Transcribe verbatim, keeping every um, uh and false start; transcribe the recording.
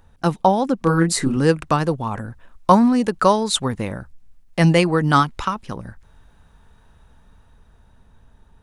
Of all the birds who lived by the water, only the gulls were there, and they were not popular.